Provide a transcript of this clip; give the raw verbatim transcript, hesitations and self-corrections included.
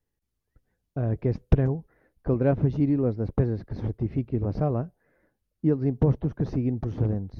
A aquest preu caldrà afegir-hi les despeses que certifiqui la sala i els impostos que siguin procedents.